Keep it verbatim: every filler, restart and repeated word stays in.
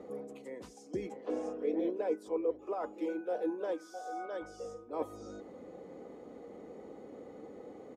Can't sleep. Rainy nights on the block, ain't nothing nice. Nothing nice. Nothing.